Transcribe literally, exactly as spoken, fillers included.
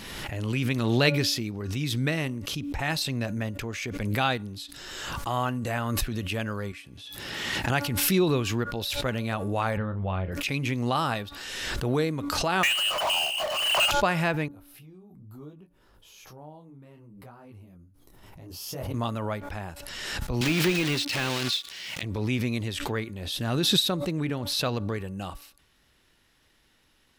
and leaving a legacy where these men keep passing that mentorship and guidance on down through the generations. And I can feel those ripples spreading out wider and wider, changing lives the way McLeod, by having a few good, strong men guide him and set him on the right path, believing in his talents and believing in his greatness. Now, this is something we don't celebrate enough.